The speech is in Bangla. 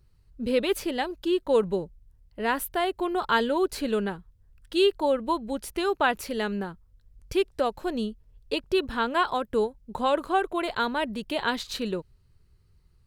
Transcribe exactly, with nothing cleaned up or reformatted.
ভেবেছিলাম কী করব, রাস্তায় কোনো আলোও ছিল না, কী করব বুঝতেও পারছিলাম না, ঠিক তখনই একটি ভাঙা অটো ঘড়ঘড় করে আমার দিকে আসছিল।